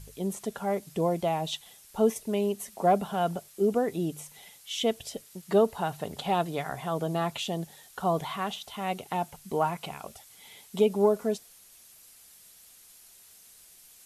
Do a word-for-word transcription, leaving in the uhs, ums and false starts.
Instacart, DoorDash, Postmates, Grubhub, Uber Eats, Shipt, GoPuff, and Caviar held an action called hashtag App Blackout. Gig workers